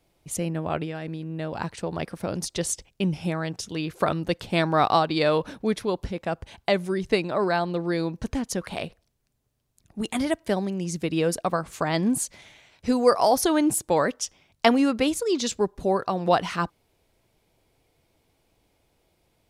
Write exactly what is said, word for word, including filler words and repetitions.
say no audio, I mean no actual microphones, just inherently from the camera audio, which will pick up everything around the room, but that's okay. We ended up filming these videos of our friends who were also in sport, and we would basically just report on what happened.